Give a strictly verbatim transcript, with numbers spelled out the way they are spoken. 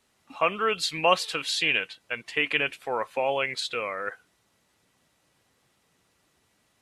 Hundreds must have seen it and taken it for a falling star.